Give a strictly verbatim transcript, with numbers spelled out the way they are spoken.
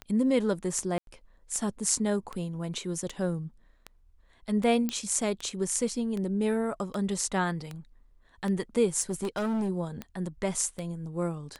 In the middle of this lake sat the Snow Queen when she was at home. And then she said she was sitting in the mirror of understanding, and that this was the only one and the best thing in the world.